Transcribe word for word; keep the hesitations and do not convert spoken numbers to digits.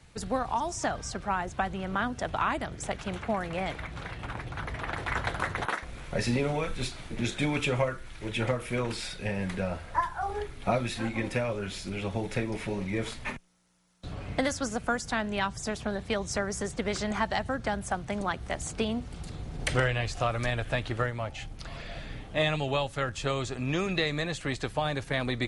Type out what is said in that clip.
We're also surprised by the amount of items that came pouring in. I said, you know what? Just just do what your heart what your heart feels, and uh, obviously you can tell there's there's a whole table full of gifts. And this was the first time the officers from the Field Services Division have ever done something like this. Dean? Very nice thought, Amanda. Thank you very much. Animal Welfare chose Noonday Ministries to find a family.